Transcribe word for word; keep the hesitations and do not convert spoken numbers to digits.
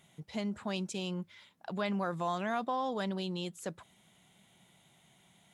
pinpointing when we're vulnerable, when we need support.